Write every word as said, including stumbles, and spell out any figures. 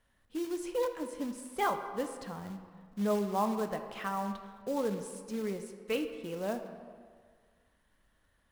He was here as himself this time, no longer the Count or the mysterious faith healer.